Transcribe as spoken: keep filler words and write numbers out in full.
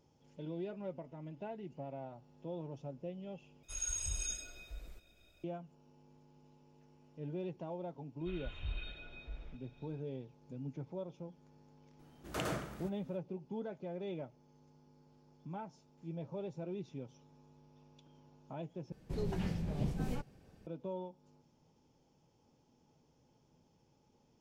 el gobierno departamental y para todos los salteños el ver esta obra concluida después de, de mucho esfuerzo, una infraestructura que agrega más y mejores servicios a este sector, sobre todo